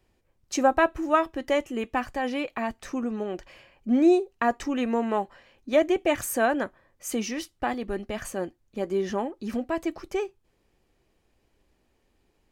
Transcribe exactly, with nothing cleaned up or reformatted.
Tu vas pas pouvoir peut-être les partager à tout le monde, ni à tous les moments. Il y a des personnes, c'est juste pas les bonnes personnes. Il y a des gens, ils vont pas t'écouter.